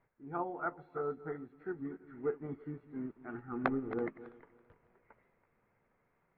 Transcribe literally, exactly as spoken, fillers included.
The whole episode pays tribute to Whitney Houston and her music.